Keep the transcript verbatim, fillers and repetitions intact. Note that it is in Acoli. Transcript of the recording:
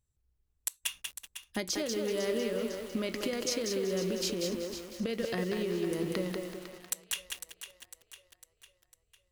Achiel ewi ariyo med ki achiel ewi abichiel bedo ariyo ewi adek.